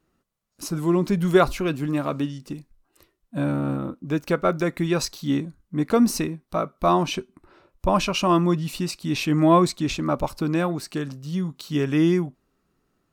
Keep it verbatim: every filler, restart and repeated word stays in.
cette volonté d'ouverture et de vulnérabilité, euh, d'être capable d'accueillir ce qui est, mais comme c'est, pas, pas, en ch- pas en cherchant à modifier ce qui est chez moi, ou ce qui est chez ma partenaire, ou ce qu'elle dit, ou qui elle est, ou